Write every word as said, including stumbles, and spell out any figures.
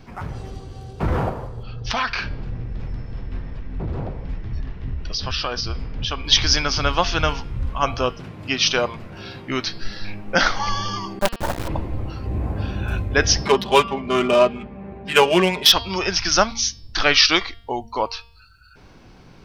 Fuck! Das war scheiße. Ich habe nicht gesehen, dass er eine Waffe in der Hand hat. Geh sterben. Gut. Letzten Kontrollpunkt neu laden. Wiederholung. Ich habe nur insgesamt drei Stück. Oh Gott.